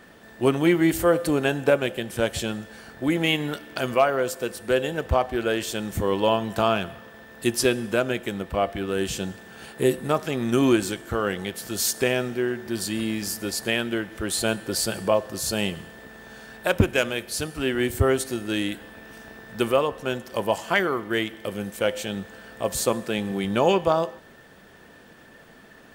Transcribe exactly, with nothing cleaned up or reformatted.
When we refer to an endemic infection, we mean a virus that's been in a population for a long time. It's endemic in the population. It, nothing new is occurring. It's the standard disease, the standard percent, the, about the same. Epidemic simply refers to the development of a higher rate of infection of something we know about